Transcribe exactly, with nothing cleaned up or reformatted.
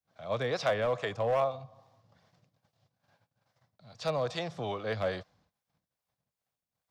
我哋一齊有個祈禱啊！親愛天父，你係